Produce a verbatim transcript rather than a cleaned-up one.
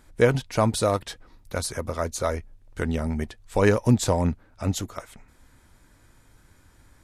während Trump sagt, dass er bereit sei, Pjöngjang mit Feuer und Zorn anzugreifen.